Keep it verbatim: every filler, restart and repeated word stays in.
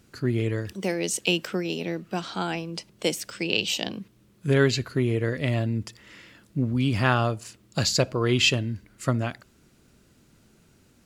creator. There is a creator behind this creation. There is a creator, and we have a separation from that.